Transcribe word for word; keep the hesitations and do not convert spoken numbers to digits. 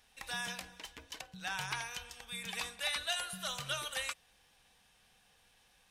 La Virgen de los Dolores.